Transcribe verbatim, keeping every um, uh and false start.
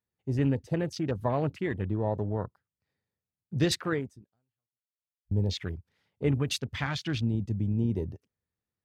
is in the tendency to volunteer to do all the work. This creates an ministry in which the pastors need to be needed.